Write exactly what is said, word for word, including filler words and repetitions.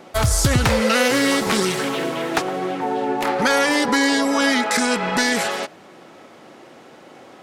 I said maybe, maybe we could be